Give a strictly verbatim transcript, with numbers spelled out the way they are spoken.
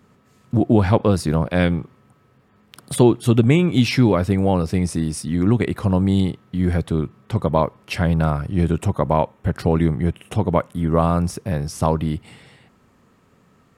will, will help us, you know. And so, so the main issue, I think, one of the things is you look at economy, you have to talk about China, you have to talk about petroleum, you have to talk about Iran and Saudi.